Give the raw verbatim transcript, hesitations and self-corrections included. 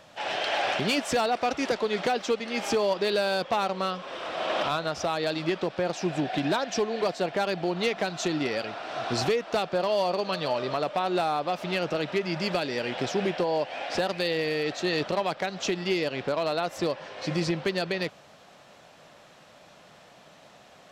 Inizia la partita con il calcio d'inizio del Parma. Anasai all'indietro per Suzuki, lancio lungo a cercare Bonnier Cancellieri, svetta però Romagnoli, ma la palla va a finire tra i piedi di Valeri, che subito serve, trova Cancellieri, però la Lazio si disimpegna bene.